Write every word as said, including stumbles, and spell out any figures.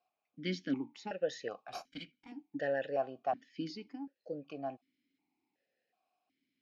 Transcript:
des de l'observació estricta de la realitat física continental.